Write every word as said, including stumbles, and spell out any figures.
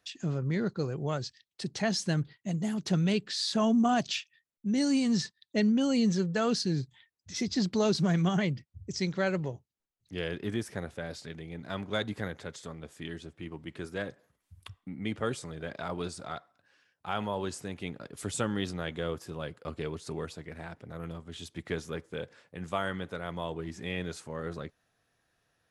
of a miracle it was to test them, and now to make so much, millions and millions of doses. It just blows my mind. It's incredible. Yeah, it is kind of fascinating. And I'm glad you kind of touched on the fears of people, because that, me personally, that I was, I, I'm always thinking, for some reason I go to like, okay, what's the worst that could happen? I don't know if it's just because like the environment that I'm always in, as far as like